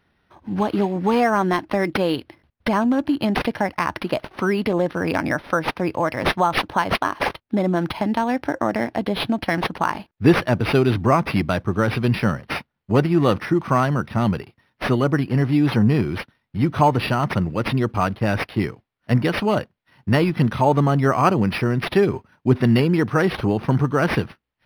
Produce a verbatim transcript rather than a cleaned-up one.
What you'll wear on that third date. Download the Instacart app to get free delivery on your first three orders while supplies last. Minimum ten dollars per order. Additional terms apply. This episode is brought to you by Progressive Insurance. Whether you love true crime or comedy, celebrity interviews or news, you call the shots on what's in your podcast queue. And guess what? Now you can call them on your auto insurance too with the Name Your Price tool from Progressive.